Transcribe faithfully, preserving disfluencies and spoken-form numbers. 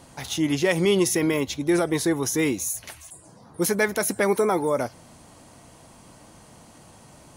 Artilhe, germine semente, que Deus abençoe vocês. Você deve estar se perguntando agora,